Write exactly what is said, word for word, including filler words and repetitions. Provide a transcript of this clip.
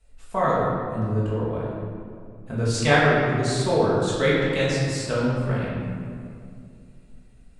farther into the doorway, and the scabbard of his sword scraped against the stone frame.